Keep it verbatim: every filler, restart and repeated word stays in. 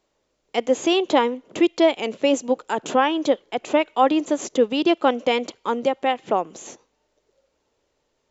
At the same time, Twitter and Facebook are trying to attract audiences to video content on their platforms.